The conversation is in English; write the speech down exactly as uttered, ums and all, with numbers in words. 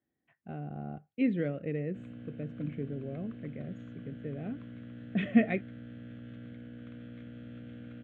Uh, Israel, it is the best country in the world, I guess you can say that. I